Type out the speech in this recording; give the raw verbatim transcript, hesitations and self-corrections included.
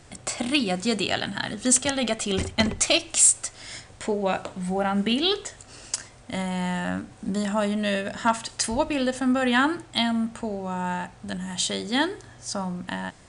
tredje delen här. Vi ska lägga till en text på våran bild. Eh, vi har ju nu haft två bilder från början. En på den här tjejen som är